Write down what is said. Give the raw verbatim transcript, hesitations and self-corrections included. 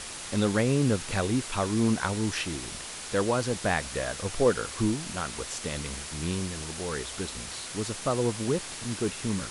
In the reign of Caliph Harun al-Rashid, there was at Baghdad a porter who, notwithstanding his mean and laborious business, was a fellow of wit and good humor.